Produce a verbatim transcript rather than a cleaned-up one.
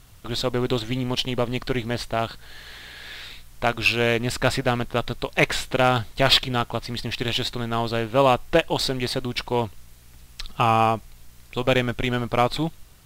takže sa objavuje dosť výnimočne iba v niektorých mestách. Takže dneska si dáme teda toto extra ťažký náklad, si myslím štyri šesť tón je naozaj veľa, T osemdesiat účko a zoberieme, príjmeme prácu.